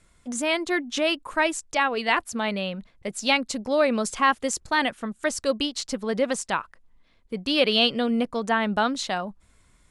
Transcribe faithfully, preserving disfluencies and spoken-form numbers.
Xander J. Christ Dowie, that's my name, that's yanked to glory most half this planet from Frisco Beach to Vladivostok. The deity ain't no nickel-dime bum show.